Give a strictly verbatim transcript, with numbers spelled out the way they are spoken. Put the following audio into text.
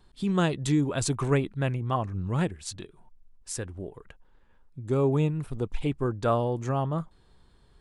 "He might do as a great many modern writers do," said Ward. "Go in for the paper doll drama."